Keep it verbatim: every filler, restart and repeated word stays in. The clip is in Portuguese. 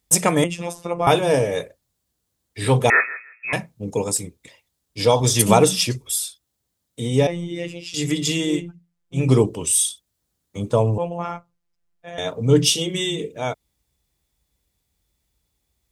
Basicamente, o nosso trabalho é jogar, né? Vamos colocar assim, jogos de vários Sim. tipos. E aí a gente divide em grupos. Então, vamos lá. É, o meu time,